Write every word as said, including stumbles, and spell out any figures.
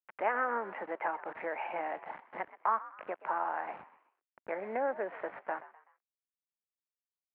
down to the top of your head and occupy your nervous system.